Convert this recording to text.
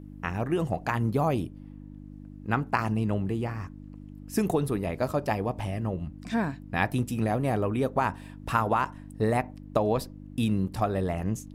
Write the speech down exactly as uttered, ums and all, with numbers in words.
หาเรื่องของการย่อยน้ำตาลในนมได้ยากซึ่งคนส่วนใหญ่ก็เข้าใจว่าแพ้นมนะจริงๆแล้วเนี่ยเราเรียกว่าภาวะ lactose intolerance